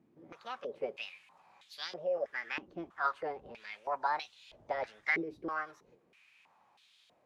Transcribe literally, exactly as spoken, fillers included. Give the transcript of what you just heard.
the camping trip in. So I'm here with my Matt Kent Ultra in my war bonnet, dodging thunderstorms.